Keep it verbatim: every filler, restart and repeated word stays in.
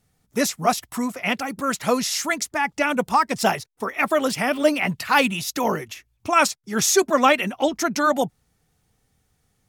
This rust-proof anti-burst hose shrinks back down to pocket size for effortless handling and tidy storage. Plus, your super light and ultra-durable